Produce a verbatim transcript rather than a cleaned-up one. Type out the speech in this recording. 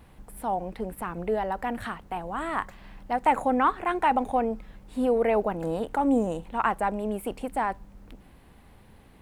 สองถึงสามเดือนแล้วกันค่ะแต่ว่าแล้วแต่คนเนาะร่างกายบางคนฮีลเร็วกว่านี้ก็มีเราอาจจะมีมีสิทธิ์ที่จะ